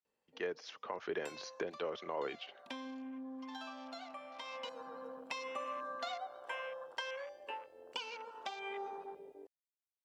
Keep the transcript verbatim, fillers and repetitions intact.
gets confidence than does knowledge.